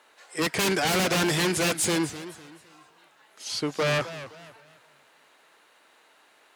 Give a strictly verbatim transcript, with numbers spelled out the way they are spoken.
Ihr könnt alle dann hinsetzen. Super.